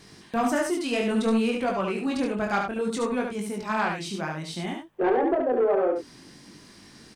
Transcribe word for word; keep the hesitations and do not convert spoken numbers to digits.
ဒေါ်ဆန်းစုကြည်ရဲ့လုံခြုံရေးအတွက်ပေါ့လေဦးထင်တို့ဘက်ကဘယ်လိုကြိုးပြီးတော့ပြင်ဆင်ထားတာတွေရှိပါလဲရှင်။ဒါလည်းပတ်သက်လို့ကတော့